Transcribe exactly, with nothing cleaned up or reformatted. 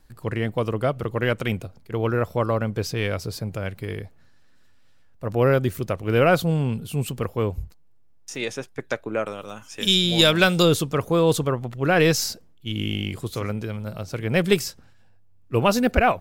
corría en cuatro K, pero corría a treinta. Quiero volver a jugarlo ahora en P C a sesenta, a ver qué... para poder disfrutar, porque de verdad es un, es un super juego. Sí, es espectacular, de verdad. Sí, y hablando de superjuegos super populares, y justo hablando acerca de Netflix, lo más inesperado.